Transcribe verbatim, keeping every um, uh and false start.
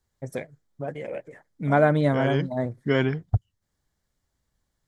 Está bien. Varía, varía. Mala mía, mala Vale, mía. vale.